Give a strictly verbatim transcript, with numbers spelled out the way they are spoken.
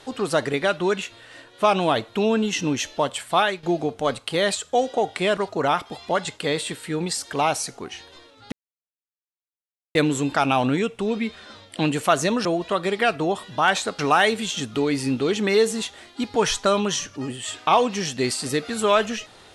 outros agregadores, vá no iTunes, no Spotify, Google Podcast ou qualquer procurar por podcast Filmes Clássicos. Temos um canal no YouTube, onde fazemos outro agregador, basta lives de dois em dois meses e postamos os áudios destes episódios